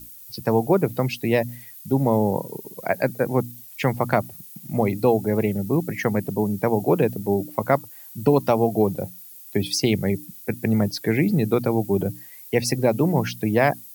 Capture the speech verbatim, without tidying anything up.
того года в том, что я думал, это, вот в чем факап мой долгое время был, причем это был не того года, это был факап до того года, то есть всей моей предпринимательской жизни до того года. Я всегда думал, что я